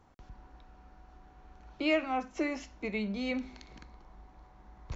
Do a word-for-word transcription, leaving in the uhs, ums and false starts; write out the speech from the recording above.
пьер нарцисс впереди